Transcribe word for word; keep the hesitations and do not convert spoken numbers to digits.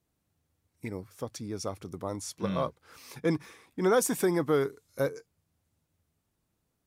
you know, thirty years after the band split mm. up. And, you know, that's the thing about... Uh,